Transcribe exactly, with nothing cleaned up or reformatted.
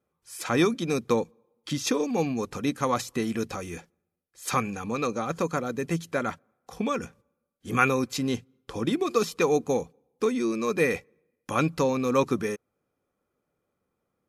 さよぎぬと起請文を取り交わしているという。そんなものが後から出てきたら困る。今のうちに取り戻しておこうというので、番頭の六兵衛